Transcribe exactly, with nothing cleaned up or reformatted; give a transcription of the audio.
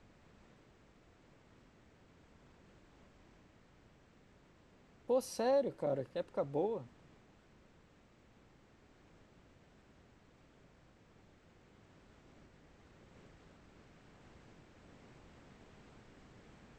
Pô, sério, cara, que época boa.